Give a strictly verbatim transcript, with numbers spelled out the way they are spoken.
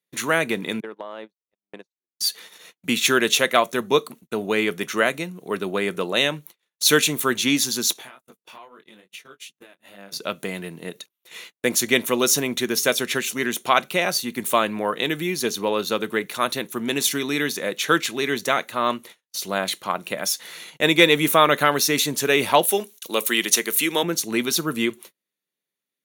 dragon in their lives and ministries. Be sure to check out their book, The Way of the Dragon or The Way of the Lamb, Searching for Jesus' Path of Power in a Church That Has Abandoned It. Thanks again for listening to the Stetzer Church Leaders Podcast. You can find more interviews as well as other great content for ministry leaders at churchleaders.com slash podcasts. And again, if you found our conversation today helpful, I'd love for you to take a few moments, leave us a review.